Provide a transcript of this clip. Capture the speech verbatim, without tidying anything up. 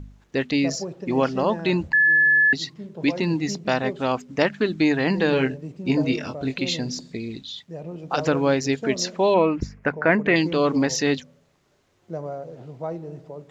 That is, you are locked in within this paragraph that will be rendered in the applications page. Otherwise, if it's false, the content or message